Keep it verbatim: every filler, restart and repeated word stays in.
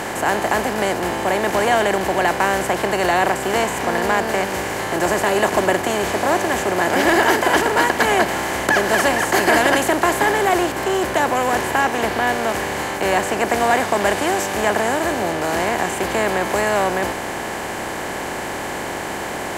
Antes, antes me, por ahí me podía doler un poco la panza, hay gente que le agarra acidez con el mate, entonces ahí los convertí y dije, probate una yerba mate, yerba mate. Entonces, y que también me dicen, pásame la listita por WhatsApp y les mando. Eh, así que tengo varios convertidos y alrededor del mundo, ¿eh? Así que me puedo... Me,